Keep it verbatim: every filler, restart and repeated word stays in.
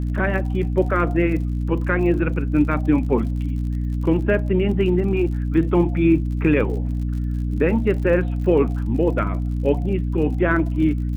kajaki, pokazy, spotkanie z reprezentacją Polski. Koncerty między innymi wystąpi Kleo. Będzie też folk, moda, ognisko, pianki